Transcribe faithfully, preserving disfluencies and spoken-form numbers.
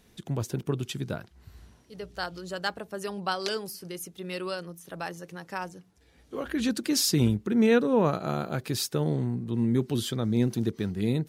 e com bastante produtividade. E, deputado, já dá para fazer um balanço desse primeiro ano dos trabalhos aqui na Casa? Eu acredito que sim. Primeiro, a, a questão do meu posicionamento independente,